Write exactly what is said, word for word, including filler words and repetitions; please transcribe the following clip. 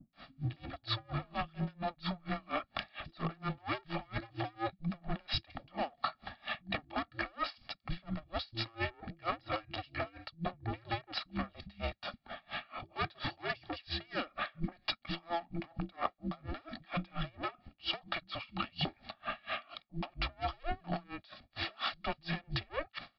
Liebe Zuhörerinnen und Zuhörer, zu einer neuen Folge von Holistic Talk, dem Podcast für Bewusstsein, Ganzheitlichkeit und mehr Lebensqualität. Heute freue ich mich sehr, mit Frau Doktor Anne-Katharina Zurke zu sprechen. Autorin und Fachdozentin